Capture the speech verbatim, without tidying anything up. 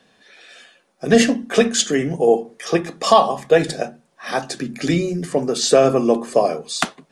Initial clickstream or clickpath data had to be gleaned from the server log files.